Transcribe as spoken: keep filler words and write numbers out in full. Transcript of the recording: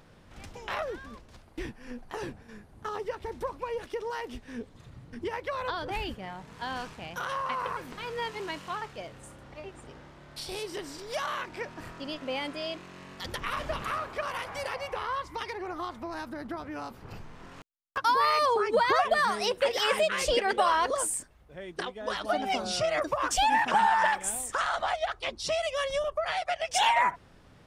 Oh, yuck, I broke my yucking leg. Yeah, I got him. Oh, there you go. Oh, okay. Ah! I find them in my pockets. Crazy. Jesus, yuck! You need a band-aid? Oh, God, I need, I need the hospital. I gotta go to the hospital after I drop you off. Oh, well, well, if it isn't Cheater Box. Hey, do you guys what want to... Cheater Box! Cheater Box! How am I yucking cheating on you, Brave, and the cheater?